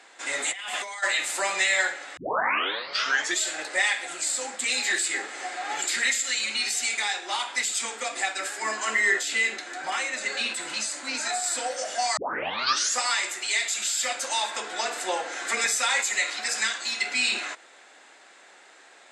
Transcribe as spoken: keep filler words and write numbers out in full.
in half guard, and from there, transition in the back, and he's so dangerous here. Traditionally, you need to see a guy lock this choke up, have their forearm under your chin. Maia doesn't need to. He squeezes so hard on the sides, and he actually shuts off the blood flow from the sides of your neck. He does not need to be